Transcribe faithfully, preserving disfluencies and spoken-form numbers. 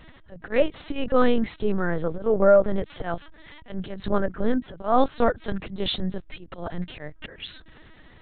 A great sea-going steamer is a little world in itself, and gives one a glimpse of all sorts and conditions of people and characters.